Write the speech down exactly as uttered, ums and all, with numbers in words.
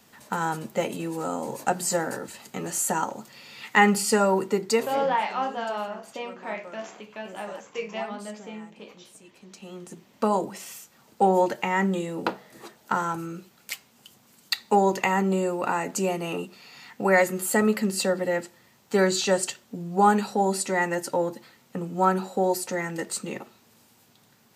um, that you will observe in a cell. And so the different... So like all the same character stickers, I would stick them on the same page. It contains both old and new, um, old and new uh, D N A, whereas in semi-conservative, there's just one whole strand that's old and one whole strand that's new.